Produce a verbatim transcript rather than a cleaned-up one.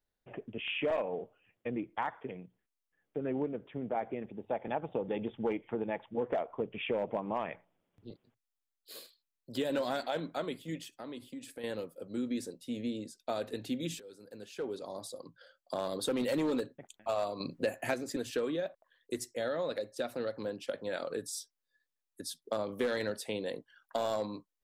the show and the acting, then they wouldn't have tuned back in for the second episode. They just wait for the next workout clip to show up online. Yeah, no, I, I'm I'm a huge I'm a huge fan of, of movies and T Vs uh, and T V shows, and, and the show is awesome. Um, so I mean, anyone that um, that hasn't seen the show yet, it's Arrow. Like, I definitely recommend checking it out. It's it's uh, very entertaining. Um,